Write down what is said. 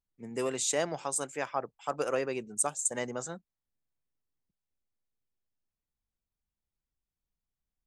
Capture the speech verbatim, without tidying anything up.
من دول الشام وحصل فيها حرب حرب قريبة جدا، صح؟ السنة دي مثلا.